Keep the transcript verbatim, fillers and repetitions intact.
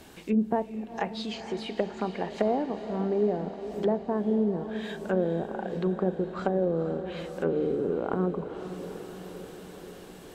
Une pâte à quiche, c'est super simple à faire. On met euh, de la farine, euh, donc à peu près euh, euh, un